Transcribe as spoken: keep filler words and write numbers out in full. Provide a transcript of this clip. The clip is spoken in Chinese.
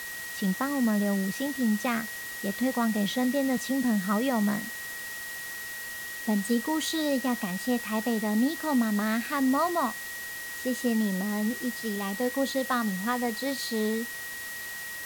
请帮我们留五星评价，也推广给身边的亲朋好友们。本集故事要感谢台北的 Nico 妈妈和 Momo， 谢谢你们一直以来对故事爆米花的支持。